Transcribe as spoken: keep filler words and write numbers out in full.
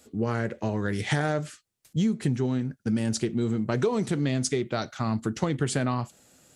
Wide already have, you can join the Manscaped movement by going to manscaped dot com for twenty percent off